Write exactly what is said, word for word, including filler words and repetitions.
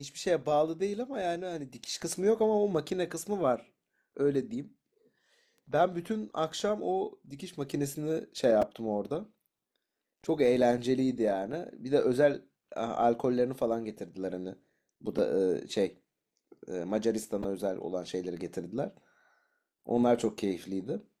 Hiçbir şeye bağlı değil ama yani hani dikiş kısmı yok ama o makine kısmı var. Öyle diyeyim. Ben bütün akşam o dikiş makinesini şey yaptım orada. Çok eğlenceliydi yani. Bir de özel a, alkollerini falan getirdiler hani. Bu da e, şey e, Macaristan'a özel olan şeyleri getirdiler. Onlar çok keyifliydi.